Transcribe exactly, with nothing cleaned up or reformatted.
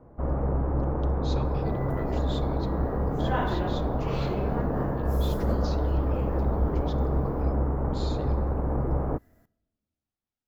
Some had approached the sides of the sources such as Streltsy, the largest crocodile, seal.